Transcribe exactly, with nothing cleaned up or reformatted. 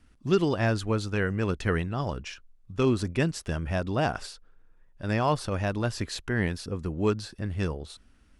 Little as was their military knowledge, those against them had less, and they also had less experience of the woods and hills.